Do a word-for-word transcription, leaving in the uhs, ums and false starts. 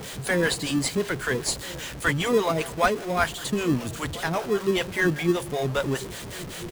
Philistines, hypocrites, for you are like whitewashed tombs, which outwardly appear beautiful, but with